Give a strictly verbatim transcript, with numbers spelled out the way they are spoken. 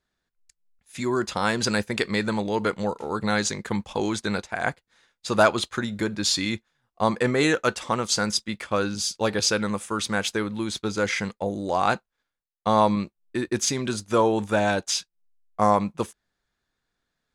fewer times, and I think it made them a little bit more organized and composed in attack. So that was pretty good to see. Um, it made a ton of sense because, like I said, in the first match, they would lose possession a lot. Um, it, it seemed as though that um, the